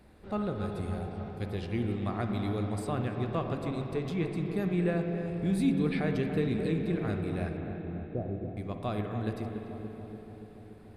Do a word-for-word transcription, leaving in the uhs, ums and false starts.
متطلباتها، فتشغيل المعامل والمصانع بطاقة إنتاجية كاملة يزيد الحاجة للأيدي العاملة ببقاء العملة